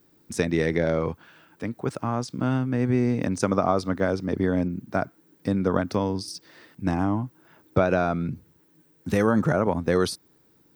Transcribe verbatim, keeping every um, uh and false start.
San Diego, I think with Ozma maybe, and some of the Ozma guys maybe are in that in the rentals now. But um, they were incredible. They were